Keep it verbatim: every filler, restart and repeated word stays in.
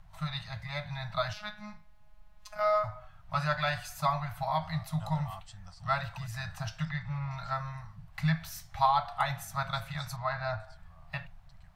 für dich erklärt in den drei Schritten. Äh, was ich ja gleich sagen will vorab, in Zukunft werde ich diese zerstückelten ähm, Clips, Part eins, zwei, drei, vier und so weiter